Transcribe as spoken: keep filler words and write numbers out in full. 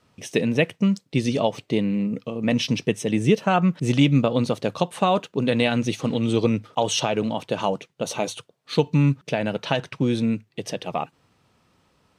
Insekten, die sich auf den äh, Menschen spezialisiert haben. Sie leben bei uns auf der Kopfhaut und ernähren sich von unseren Ausscheidungen auf der Haut. Das heißt Schuppen, kleinere Talgdrüsen et cetera.